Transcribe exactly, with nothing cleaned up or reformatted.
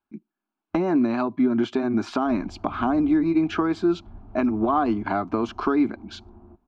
And they help you understand the science behind your eating choices and why you have those cravings.